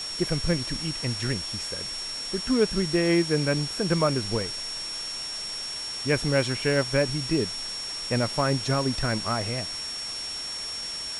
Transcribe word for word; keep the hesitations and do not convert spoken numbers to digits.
Give him plenty to eat and drink, he said, for two or three days, and then send him on his way. Yes, Master Sheriff, that he did, and a fine jolly time I had.